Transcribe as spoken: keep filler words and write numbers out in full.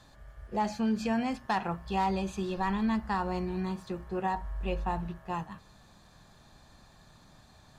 Las funciones parroquiales se llevaron a cabo en una estructura prefabricada.